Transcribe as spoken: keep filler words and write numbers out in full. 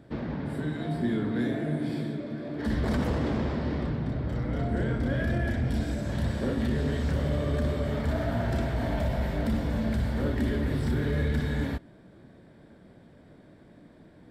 Fühlt ihr mich? Hört mich? Hört ihr mich hören? Hört ihr mich sehen?